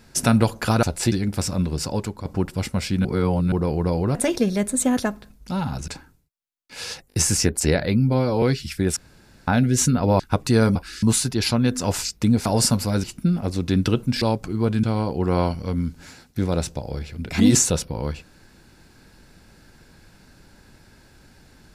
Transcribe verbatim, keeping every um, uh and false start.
ist dann doch gerade tatsächlich irgendwas anderes. Auto kaputt, Waschmaschine oder, oder, oder? Tatsächlich, letztes Jahr klappt. Ah, also. Ist es jetzt sehr eng bei euch? Ich will jetzt allen wissen, aber habt ihr, musstet ihr schon jetzt auf Dinge ausnahmsweise richten? Also den dritten Staub über den Tag oder ähm, wie war das bei euch? Und Kann wie ist das bei euch?